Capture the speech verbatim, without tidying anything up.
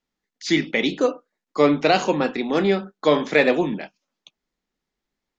Chilperico contrajo matrimonio con Fredegunda.